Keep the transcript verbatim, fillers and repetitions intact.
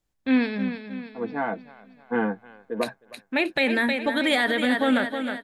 อืมธรรมชาติอ่าเป็นปะไม่เป็นนะปกติอาจจะเป็นคนแบบ